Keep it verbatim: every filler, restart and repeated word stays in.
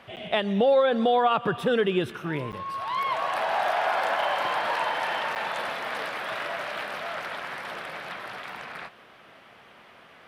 and more and more opportunity is created.